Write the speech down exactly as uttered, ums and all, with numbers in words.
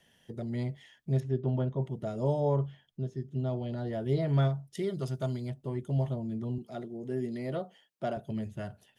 que también necesito un buen computador, necesito una buena diadema, ¿sí? Entonces también estoy como reuniendo un- algo de dinero para comenzar.